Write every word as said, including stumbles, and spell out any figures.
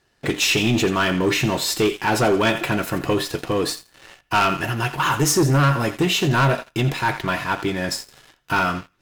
a change in my emotional state as I went kind of from post to post. Um, and I'm like, wow, this is not like, this should not impact my happiness. Um,